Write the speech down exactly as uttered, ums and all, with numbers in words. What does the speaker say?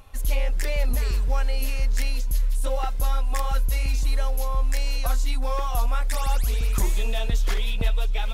Can't bend me, wanna hear G, so I bump Mars D. She don't want me, all she want all my car keys. Cruising down the street, never got my